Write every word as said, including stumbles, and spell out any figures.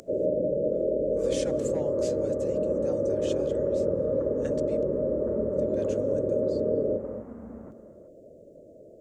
The shop folks were taking down their shutters and people the bedroom windows.